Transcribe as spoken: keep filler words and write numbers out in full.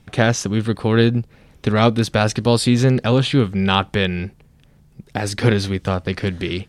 podcasts that we've recorded throughout this basketball season, L S U have not been as good as we thought they could be.